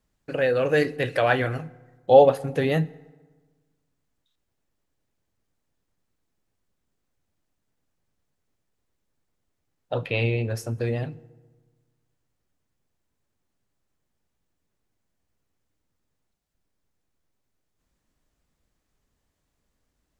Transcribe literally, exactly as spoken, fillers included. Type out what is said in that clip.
alrededor del del caballo, ¿no? Oh, bastante bien. Ok, bastante bien.